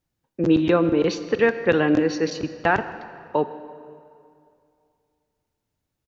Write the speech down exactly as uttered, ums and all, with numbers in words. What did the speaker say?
Millor mestre que la necessitat o